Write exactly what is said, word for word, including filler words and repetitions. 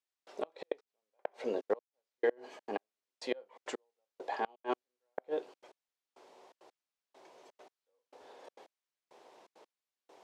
Okay, so I'm back from the drill test here, and I see I've drilled up the panel mounting bracket.